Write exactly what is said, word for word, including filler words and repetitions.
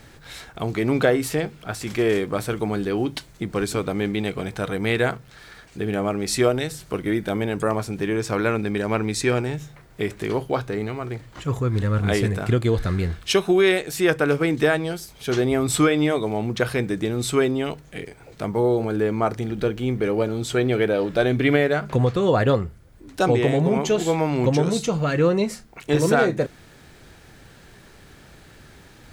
aunque nunca hice, así que va a ser como el debut, y por eso también vine con esta remera de Miramar Misiones, porque vi también en programas anteriores hablaron de Miramar Misiones. Este, vos jugaste ahí, ¿no, Martín? Yo jugué Miramar Misiones, creo que vos también. Yo jugué, sí, hasta los veinte años. Yo tenía un sueño, como mucha gente tiene un sueño, eh, tampoco como el de Martin Luther King, pero bueno, un sueño que era debutar en primera. Como todo varón. También, o como, como, muchos, como muchos. Como muchos varones. Exacto.